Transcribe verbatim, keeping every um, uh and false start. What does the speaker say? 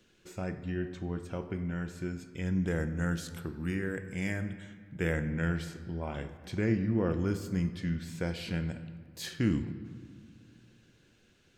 site geared towards helping nurses in their nurse career and their nurse life. Today you are listening to session two.